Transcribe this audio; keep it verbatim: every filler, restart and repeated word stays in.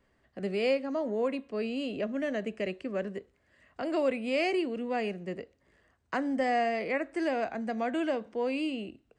அது வேகமாக ஓடி போய் யமுனா நதிக்கரைக்கு வருது. அங்கே ஒரு ஏரி உருவாயிருந்தது. அந்த இடத்துல அந்த மடுவில் போய்